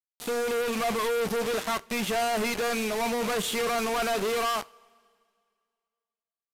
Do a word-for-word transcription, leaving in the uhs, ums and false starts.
رسوله المبعوث بالحق شاهدا ومبشرا ونذيرا